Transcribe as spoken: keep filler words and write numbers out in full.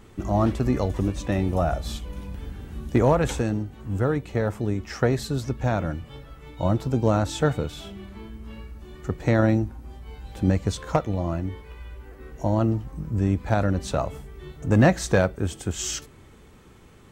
onto the ultimate stained glass. The artisan very carefully traces the pattern onto the glass surface, preparing to make his cut line on the pattern itself. The next step is to